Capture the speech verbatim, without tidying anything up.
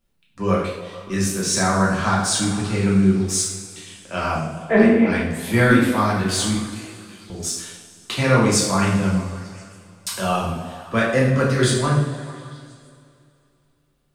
book is the Sour and Hot Sweet Potato Noodles. Um, I, I'm very fond of sweet potato noodles. Can't always find them, um, but and but there's one